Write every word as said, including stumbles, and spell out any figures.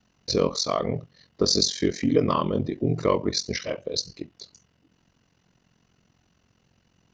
auch sagen, dass es für viele Namen die unglaublichsten Schreibweisen gibt.